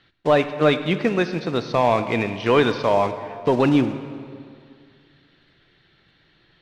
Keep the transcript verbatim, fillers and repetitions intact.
Like, like you can listen to the song and enjoy the song, but when you